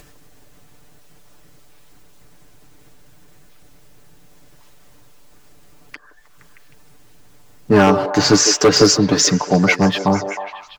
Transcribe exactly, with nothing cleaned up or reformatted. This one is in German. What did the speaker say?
Ja, das ist, das ist ein bisschen komisch manchmal.